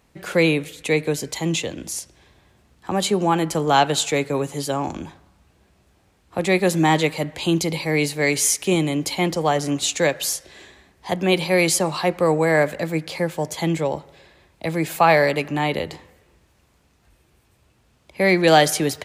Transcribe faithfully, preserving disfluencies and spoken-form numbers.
craved Draco's attentions, how much he wanted to lavish Draco with his own, how Draco's magic had painted Harry's very skin in tantalizing strips, had made Harry so hyper-aware of every careful tendril, every fire it ignited. Harry realized he was